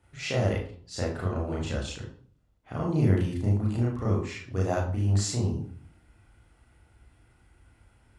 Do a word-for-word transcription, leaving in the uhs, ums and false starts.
"Shattuck," said Colonel Winchester, "how near do you think we can approach without being seen?"